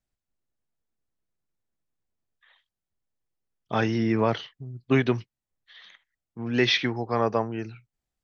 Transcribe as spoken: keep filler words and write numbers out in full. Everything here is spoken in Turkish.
Ay var. Duydum. Leş gibi kokan adam gelir.